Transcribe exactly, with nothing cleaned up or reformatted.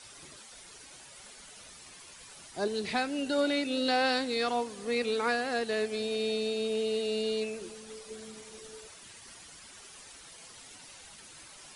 الحمد لله رب العالمين.